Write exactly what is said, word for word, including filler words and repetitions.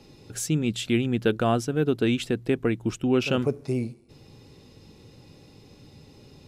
Taksimi i çlirimit të gazeve do të ishte tepër i kushtueshëm